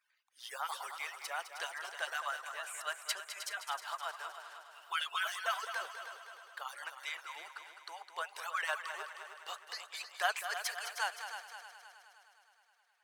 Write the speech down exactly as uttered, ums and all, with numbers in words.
या हॉटेलच्या तलावातल्या स्वच्छतेच्या अभावानं मळमळायला होतं, कारण ते लोक तो पंधरवड्यातून फक्त एकदाच स्वच्छ करतात.